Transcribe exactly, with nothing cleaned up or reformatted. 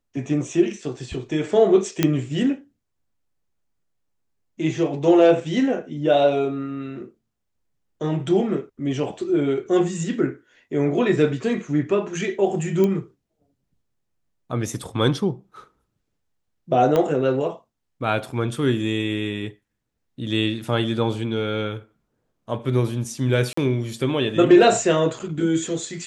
C'était une série qui sortait sur T F un. En mode, c'était une ville. Et genre, dans la ville, il y a euh, un dôme, mais genre euh, invisible. Et en gros, les habitants, ils pouvaient pas bouger hors du dôme. Ah, mais c'est Truman Show. Bah non, rien à voir. Bah, Truman Show, il est, il est, enfin, il est dans une, euh, un peu dans une simulation où justement il y a des Non, mais là, limites. c'est un truc de science-fiction.